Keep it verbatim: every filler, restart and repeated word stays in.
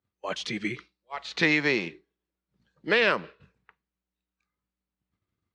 Watch T V. Watch T V. Ma'am.